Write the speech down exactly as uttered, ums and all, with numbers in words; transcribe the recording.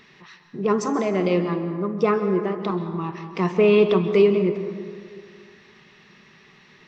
Dân sống ở đây là đều là nông dân, người ta trồng mà cà phê, trồng tiêu nên người ta